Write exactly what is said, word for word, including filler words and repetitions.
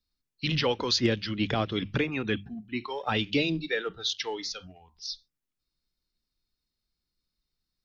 Il gioco si è aggiudicato il premio del pubblico ai Game Developers Choice Awards.